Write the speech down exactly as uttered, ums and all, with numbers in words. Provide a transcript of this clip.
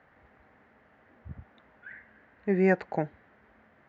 ветку